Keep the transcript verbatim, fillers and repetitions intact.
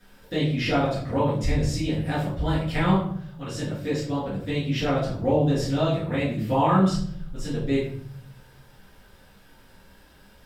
Thank you, shout out to Growing Tennessee and Effa Plant Count. I want to send a fist bump and a thank you, shout out to Roll This Snug and Randy Farms. Let's send a big